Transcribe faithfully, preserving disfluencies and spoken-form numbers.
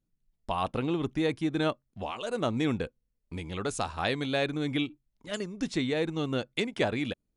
പാത്രങ്ങൾ വൃത്തിയാക്കിയതിന് വളരെ നന്ദിയുണ്ട്. നിങ്ങളുടെ സഹായമില്ലായിരുന്നുവെങ്കിൽ ഞാൻ എന്തു ചെയ്യായിരുന്നു എന്ന് എനിക്കറിയില്ല.